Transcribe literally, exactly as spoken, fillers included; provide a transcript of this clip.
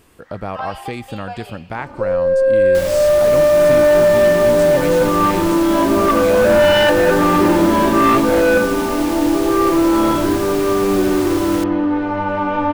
about our faith and our different backgrounds is, I don't think the insinuation